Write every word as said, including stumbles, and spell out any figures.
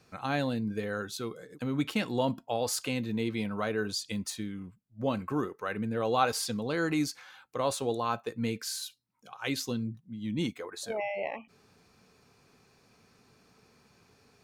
island there. So, I mean, we can't lump all Scandinavian writers into one group, right? I mean, there are a lot of similarities, but also a lot that makes Iceland unique, I would assume. Yeah, yeah.